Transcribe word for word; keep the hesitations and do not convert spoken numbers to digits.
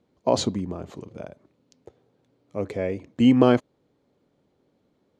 Also be mindful of that. Okay? Be mindful.